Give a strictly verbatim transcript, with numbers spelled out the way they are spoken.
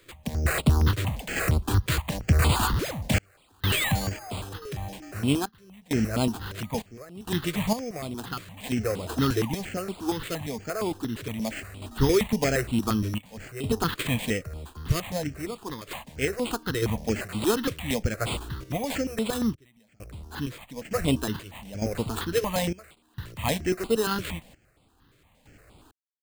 新潟にじゅうしちじ、時刻はにじゅういちじはんを回りました。水道橋のレディオスタ録音スタジオからお送りしております。教育バラエティ番組、教えてたすき先生。パーソナリティはこの方、映像作家で映像講師、ビジュアルジョッキー、オペラ歌手、モーションデザイン、テレビアスタ、新式ボスの変態紳士、山本達でございます。はい、ということで、安心。